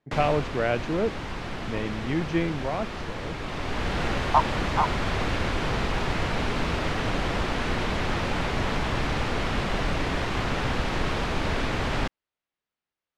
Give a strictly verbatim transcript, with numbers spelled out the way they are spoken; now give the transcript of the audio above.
college graduate named Eugene Roxler.